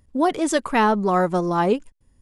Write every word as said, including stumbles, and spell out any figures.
What is a crab larva like?